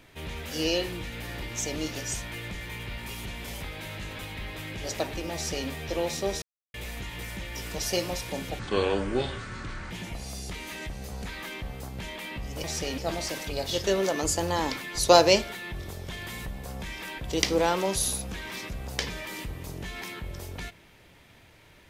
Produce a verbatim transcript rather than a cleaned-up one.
y en semillas. Las partimos en trozos y cocemos con poca agua. Y dejamos enfriar. Ya tenemos la manzana suave. Trituramos.